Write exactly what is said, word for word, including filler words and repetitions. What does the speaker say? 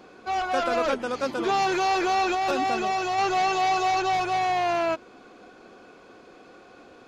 Cántalo, cántalo, cántalo. ¡Gol, gol, gol, gol, gol, gol, gol, gol, gol, gol, gol!